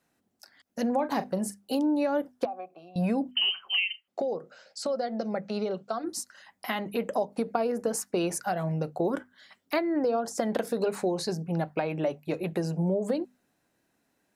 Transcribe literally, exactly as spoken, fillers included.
Then what happens in your cavity? You core so that the material comes and it occupies the space around the core, and your centrifugal force is being applied, like it is moving